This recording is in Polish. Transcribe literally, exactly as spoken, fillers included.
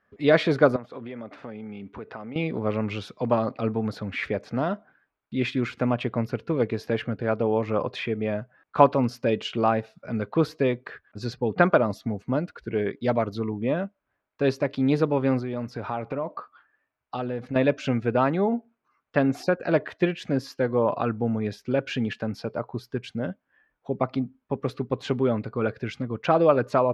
Ja się zgadzam z obiema twoimi płytami. Uważam, że oba albumy są świetne. Jeśli już w temacie koncertówek jesteśmy, to ja dołożę od siebie Cotton Stage Live and Acoustic, zespołu Temperance Movement, który ja bardzo lubię. To jest taki niezobowiązujący hard rock, ale w najlepszym wydaniu. Ten set elektryczny z tego albumu jest lepszy niż ten set akustyczny. Chłopaki po prostu potrzebują tego elektrycznego czadu, ale cała